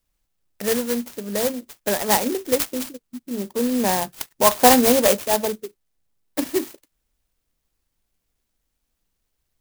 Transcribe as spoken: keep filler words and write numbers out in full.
relevant للولاد، مع ان بلاي ستيشن ممكن يكون آه، مؤخرا يعني بقت لعبة